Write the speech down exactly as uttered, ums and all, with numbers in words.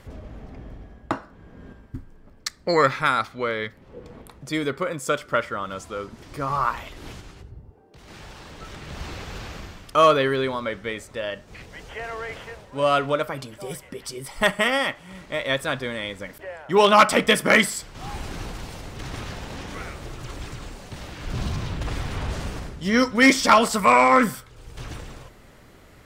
Or halfway. Dude, they're putting such pressure on us, though. God. Oh, they really want my base dead. Well, what if I do this, bitches? It's not doing anything. You will not take this base! You, we shall survive!